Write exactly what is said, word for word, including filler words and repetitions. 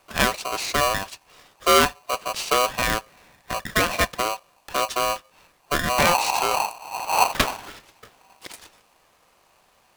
Here's the series. Here I can sit here and be happy, Peter, be nice to.